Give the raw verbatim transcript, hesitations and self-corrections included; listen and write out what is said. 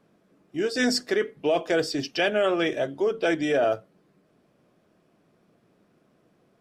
Using script blockers is generally a good idea.